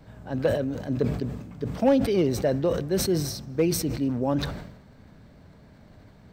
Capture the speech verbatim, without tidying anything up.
And the, and the, the, the point is that this is basically one